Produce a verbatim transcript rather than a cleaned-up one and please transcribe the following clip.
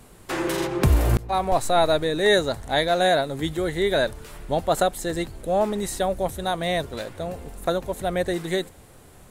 Fala moçada, beleza? Aí galera, no vídeo de hoje aí, galera, vamos passar para vocês aí como iniciar um confinamento, galera. Então, fazer um confinamento aí do jeito